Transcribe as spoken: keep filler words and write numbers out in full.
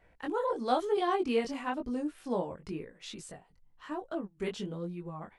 "And what a lovely idea to have a blue floor, dear," she said. "How original you are.